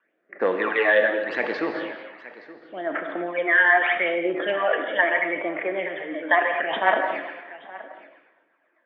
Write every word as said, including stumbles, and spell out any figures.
Toki gurearen dezakezu. Bueno, pues como bien has eh, dicho, la verdad que mi intención es intentar reflejar